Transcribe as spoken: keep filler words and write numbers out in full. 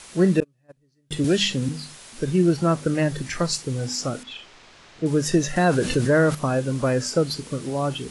Wyndham had his intuitions, but he was not the man to trust them as such. It was his habit to verify them by a subsequent logic.